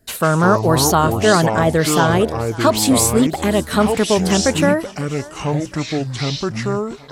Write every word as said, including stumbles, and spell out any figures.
Firmer or softer on either side helps you sleep at a comfortable temperature. At a comfortable temperature.